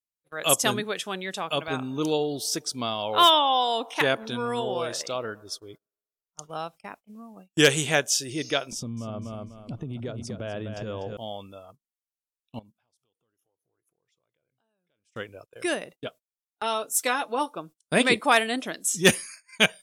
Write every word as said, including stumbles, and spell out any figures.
Tell in, me which one you're talking up about. Up in little old Six Mile. Oh, Captain, Captain Roy. Roy Stoddard this week. I love Captain Roy. Yeah, he had he had gotten some. Um, um, I think he got he some got bad, some bad intel, intel on uh, on straightened out there. Good. Yeah. Uh, Scott, welcome. Thank you. You made quite an entrance. Yeah.